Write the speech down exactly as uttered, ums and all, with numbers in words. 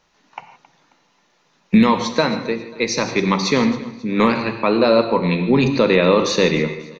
No obstante, esa afirmación no es respaldada por ningún historiador serio.